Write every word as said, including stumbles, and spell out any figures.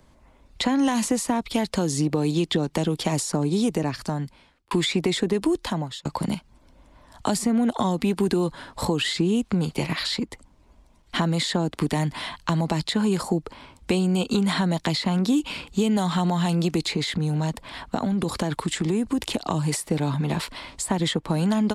چند لحظه صبر کرد تا زیبایی جاده رو که از سایه درختان پوشیده شده بود تماشا کنه. آسمون آبی بود و خورشید می درخشید. همه شاد بودن، اما بچه‌های خوب بین این همه قشنگی یه ناهماهنگی به چشم می اومد و اون دختر کوچولویی بود که آهسته راه می رفت، سرشو پایین انداخت